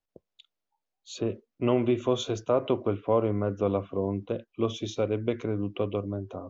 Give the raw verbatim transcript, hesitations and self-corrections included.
Se non vi fosse stato quel foro in mezzo alla fronte, lo si sarebbe creduto addormentato.